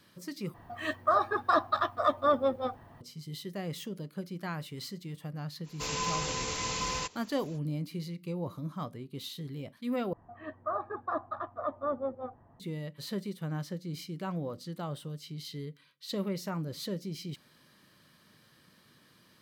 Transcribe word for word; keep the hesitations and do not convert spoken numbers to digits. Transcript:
自己其实是在树德科技大学视觉传达设计师教的。那这五年其实给我很好的一个试炼，因为我觉得设计传达设计系让我知道说，其实社会上的设计系